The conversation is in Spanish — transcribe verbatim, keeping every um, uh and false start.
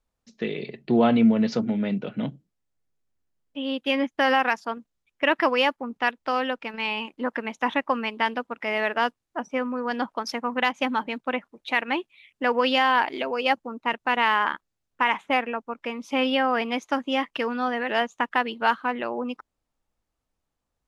este, tu ánimo en esos momentos, ¿no? Sí, tienes toda la razón. Creo que voy a apuntar todo lo que me, lo que me estás recomendando porque de verdad ha sido muy buenos consejos. Gracias más bien por escucharme. Lo voy a, lo voy a apuntar para, para hacerlo porque en serio, en estos días que uno de verdad está cabizbaja, lo único